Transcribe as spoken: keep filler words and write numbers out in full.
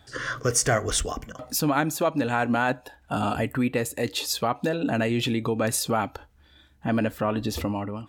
Let's start with Swapnil. So I'm Swapnil Harmath. Uh, I tweet as H Swapnil, and I usually go by Swap. I'm a nephrologist from Ottawa.